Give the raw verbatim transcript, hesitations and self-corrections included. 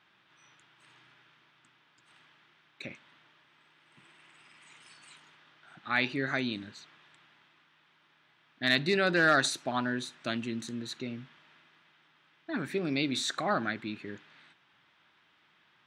Okay. I hear hyenas. And I do know there are spawners, dungeons in this game. I have a feeling maybe Scar might be here.